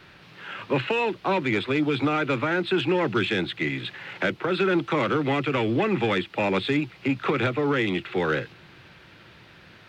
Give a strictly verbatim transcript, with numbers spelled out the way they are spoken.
The fault, obviously, was neither Vance's nor Brzezinski's. Had President Carter wanted a one-voice policy, he could have arranged for it.